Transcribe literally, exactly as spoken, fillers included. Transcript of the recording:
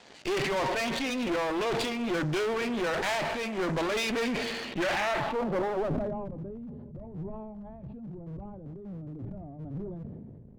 If you're thinking, you're looking, you're doing, you're acting, you're believing, your actions are what they ought to be, those wrong actions will invite a demon to come, and he'll